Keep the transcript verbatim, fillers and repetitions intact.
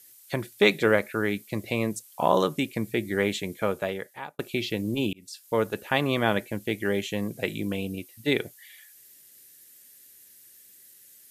config directory contains all of the configuration code that your application needs for the tiny amount of configuration that you may need to do.